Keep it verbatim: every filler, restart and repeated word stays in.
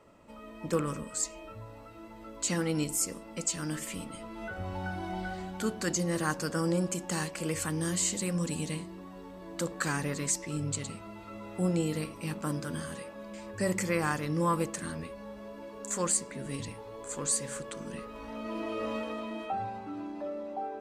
dolorosi. C'è un inizio e c'è una fine. Tutto generato da un'entità che le fa nascere e morire, toccare e respingere, unire e abbandonare, per creare nuove trame, forse più vere, forse future.